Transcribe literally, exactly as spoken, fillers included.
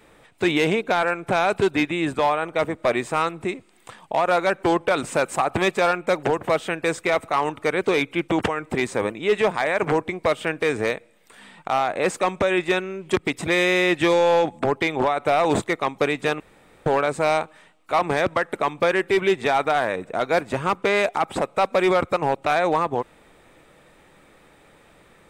तो यही कारण था। तो दीदी इस दौरान काफी परेशान थी और अगर टोटल सातवें चरण तक वोट परसेंटेज के आप काउंट करें तो बयासी पॉइंट तीस सात। ये जो हायर वोटिंग परसेंटेज है एज कंपैरिजन जो पिछले जो वोटिंग हुआ था उसके कंपैरिजन थोड़ा सा कम है, बट कंपैरेटिवली ज्यादा है। अगर जहां पे आप सत्ता परिवर्तन होता है वहां वोट